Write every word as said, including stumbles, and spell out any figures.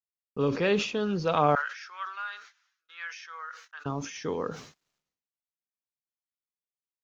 Locations are shoreline, nearshore, and offshore.